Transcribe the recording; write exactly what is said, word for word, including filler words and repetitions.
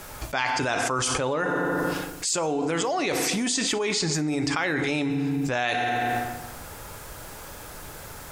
back to that first pillar. So there's only a few situations in the entire game that